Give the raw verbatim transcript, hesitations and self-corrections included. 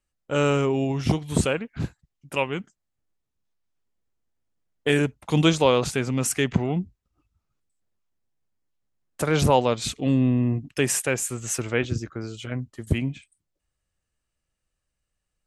Ah, o jogo do sério, literalmente. É, com dois dólares tens uma escape room, três dólares um taste test de cervejas e coisas do género, tipo vinhos.